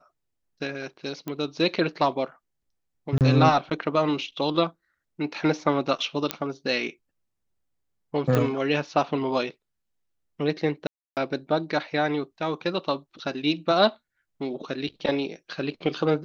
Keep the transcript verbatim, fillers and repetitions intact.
ت- ت- اسمه ده تذاكر اطلع بره. قمت قايل لها مم. على فكرة بقى أنا مش طالع، الامتحان لسه ما بدأش فاضل خمس دقايق. قمت مم. موريها الساعة في الموبايل، قالت لي انت بتبجح يعني وبتاع وكده، طب خليك بقى، وخليك يعني خليك من الخمس